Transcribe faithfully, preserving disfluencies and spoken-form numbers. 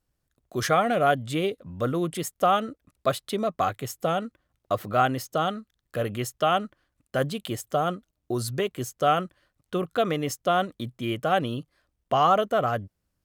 कुशाणराज्ये Balochistan, पश्चिमपाकिस्तान्, Afghanistan, Kyrgyzstan, Tajikistan, Uzbekistan, Turkmenistan इत्येतानि पारतराज्यानि।